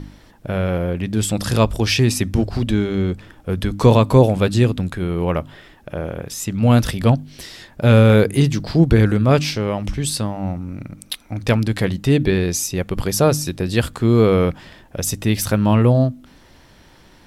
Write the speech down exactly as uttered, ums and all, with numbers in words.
Euh, les deux sont très rapprochés, c'est beaucoup de, de corps à corps, on va dire, donc euh, voilà, euh, c'est moins intriguant. Euh, et du coup, ben, le match, en plus, en, en termes de qualité, ben, c'est à peu près ça, c'est-à-dire que euh, c'était extrêmement long.